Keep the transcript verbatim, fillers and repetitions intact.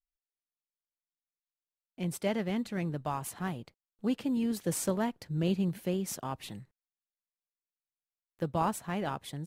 Instead of entering the boss height, we can use the Select Mating Face option. The boss height options